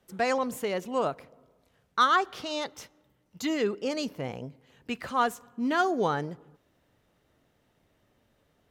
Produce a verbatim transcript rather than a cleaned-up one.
Balaam says, look, I can't do anything because no one